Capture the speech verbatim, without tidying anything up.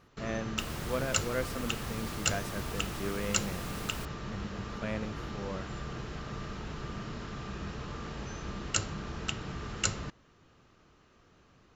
And what are, what are some of the things you guys have been doing and, and, and planning for?